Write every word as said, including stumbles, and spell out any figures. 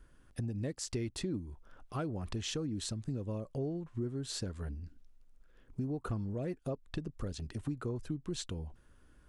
And the next day, too, I want to show you something of our old River Severn. We will come right up to the present if we go through Bristol.